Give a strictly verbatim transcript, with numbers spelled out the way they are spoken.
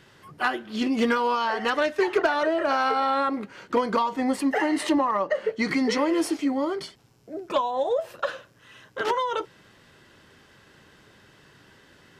Uh, you, you know, uh, now that I think about it, uh, I'm going golfing with some friends tomorrow. You can join us if you want. Golf? I don't know how to...